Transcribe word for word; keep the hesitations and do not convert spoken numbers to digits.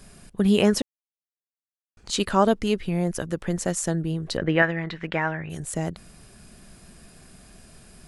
When he answered, she called up the appearance of the Princess Sunbeam to the other end of the gallery and said,